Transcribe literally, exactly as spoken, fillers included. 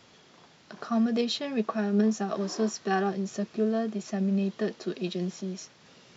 accommodation requirements are also spelled out in circular disseminated to agencies